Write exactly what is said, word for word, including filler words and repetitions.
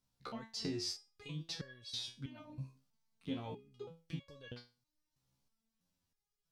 artists, painters, you know, you know, the people that